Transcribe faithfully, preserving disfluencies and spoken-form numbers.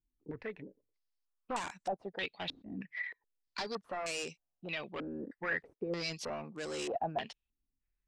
we're taking it? Yeah, that's a great question. I would say, you know, we're we're experiencing really a mental